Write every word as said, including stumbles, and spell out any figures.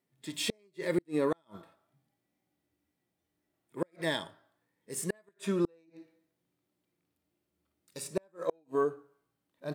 to change everything around. Right now. It's never too late. It's never over until